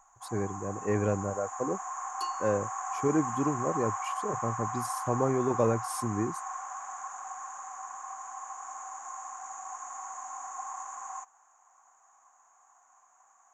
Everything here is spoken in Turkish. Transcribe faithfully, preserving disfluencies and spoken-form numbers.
Çok severim yani evrenle alakalı. Ee, Şöyle bir durum var ya, düşünsene kanka, biz Samanyolu galaksisindeyiz.